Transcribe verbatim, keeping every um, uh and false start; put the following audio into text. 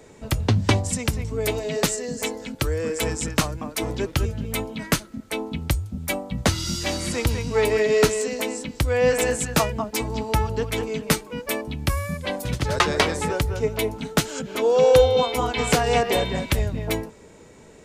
Sing praises, praises unto the King. Sing praises, praises unto the King. Jah is the King, no one is higher than Him.